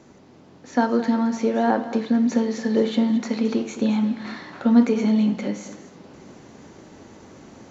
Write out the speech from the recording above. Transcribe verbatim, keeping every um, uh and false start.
Salbutamol syrup, diflunisal solution, Celebrex D M, promethazine linctus.